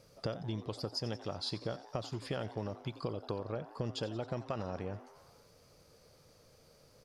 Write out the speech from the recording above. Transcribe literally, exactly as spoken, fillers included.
Di impostazione classica, ha sul fianco una piccola torre con cella campanaria.